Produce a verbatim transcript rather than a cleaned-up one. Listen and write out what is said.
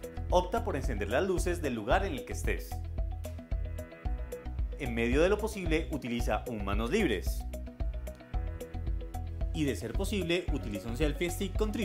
Opta por encender las luces del lugar en el que estés. En medio de lo posible, utiliza un manos libres. Y de ser posible, utiliza un selfie stick con